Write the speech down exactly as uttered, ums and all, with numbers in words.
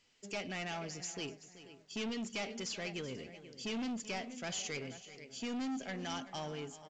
get nine hours of sleep. Humans get dysregulated. Humans get frustrated. Humans are not always